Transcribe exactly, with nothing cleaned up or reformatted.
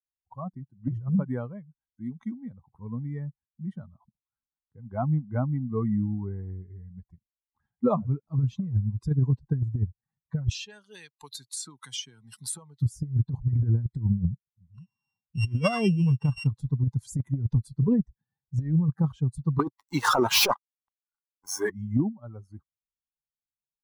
דמוקרטית, בלי שאף אחד יערג, זה איום קיומי, אנחנו כבר לא נהיה מי שאנחנו. כן? גם אם, גם אם לא יהיו אה, אה, מתים. לא, אבל, אבל שנייה, אני רוצה לראות את ההבדל. כאשר פוצצו, כאשר נכנסו המטוסים בתוך מגדלי התאומים, זה לא היה איום על כך שארצות הברית תפסיק להיות ארצות הברית, זה איום על כך שארצות הברית היא חלשה. זה איום על הזיכרון.